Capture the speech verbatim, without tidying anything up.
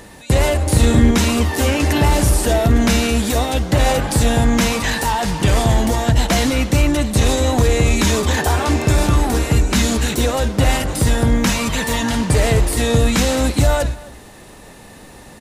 Dead to me, think less of me. You're dead to me. I don't want anything to do with you. I'm through with you. You're dead to me, and I'm dead to you. You're